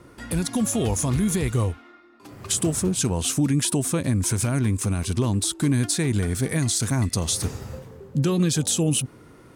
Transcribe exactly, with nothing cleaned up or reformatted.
en het comfort van Luvego. Stoffen zoals voedingsstoffen en vervuiling vanuit het land kunnen het zeeleven ernstig aantasten. Dan is het soms